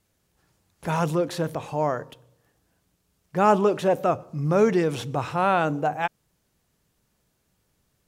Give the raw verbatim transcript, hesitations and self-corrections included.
God looks at the heart. God looks at the motives behind the act.